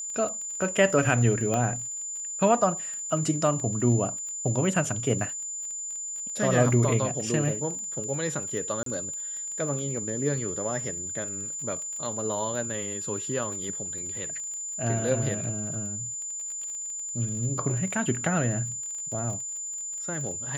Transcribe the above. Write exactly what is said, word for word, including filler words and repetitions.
ก็ก็แก้ตัวทันอยู่ถือว่าเพราะว่าตอนเอาจริงตอนผมดูอ่ะผมก็ไม่ทันสังเกตนะตอนใช่ใช่ครับตอนเราดูเองตอนผมดูอ่ะใช่ไหมผมก็ผมก็ไม่ได้สังเกตตอนนั้นเหมือนกำลังอินกับเนื้อเรื่องอยู่แต่ว่าเห็นกันแบบเอามาล้อกันในโซเชียลอย่างนี้ผมถึงเห็นอ่าถึงเริ่มอ่าเห็นอ่าอ่าอืมคุณให้เก้าจุดเก้าเลยนะว้าวใช่ผมให้